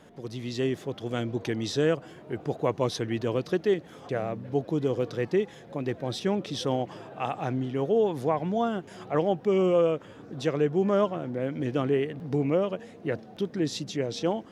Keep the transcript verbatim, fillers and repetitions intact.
Pour diviser, il faut trouver un bouc émissaire, et pourquoi pas celui des retraités. Il y a beaucoup de retraités qui ont des pensions qui sont à, à mille euros, voire moins. Alors on peut euh, dire les boomers, mais, mais dans les boomers, il y a toutes les situations.